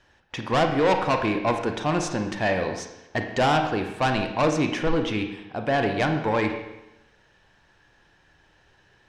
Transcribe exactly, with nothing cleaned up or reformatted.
To grab your copy of The Toniston Tales, a darkly funny Aussie trilogy about a young boy